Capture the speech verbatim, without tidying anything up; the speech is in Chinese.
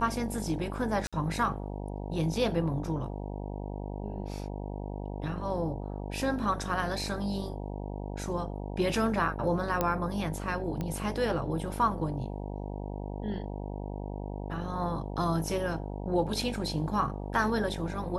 发现自己被困在床上，眼睛也被蒙住了。嗯，然后身旁传来了声音，说：“别挣扎，我们来玩蒙眼猜物，你猜对了，我就放过你。”嗯，然后呃，接着我不清楚情况，但为了求生，我